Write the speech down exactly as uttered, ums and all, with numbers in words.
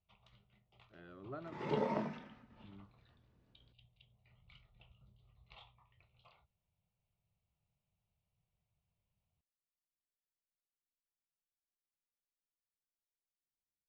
أه والله انا مم.